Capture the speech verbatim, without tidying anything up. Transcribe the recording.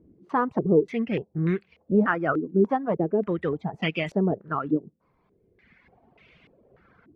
三十號星期五，以下由陸女真為大家報道詳細嘅新聞內容。